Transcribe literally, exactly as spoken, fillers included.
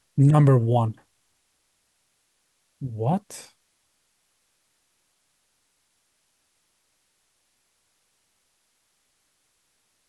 Number one. What?